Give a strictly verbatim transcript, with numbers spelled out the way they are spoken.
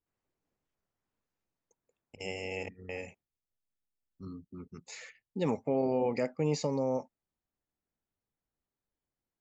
ええ、うん、うん、うん。でも、こう、逆にその、